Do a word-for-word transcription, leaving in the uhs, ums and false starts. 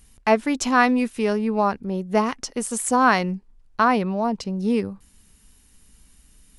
Every time you feel you want me, that is a sign I am wanting you.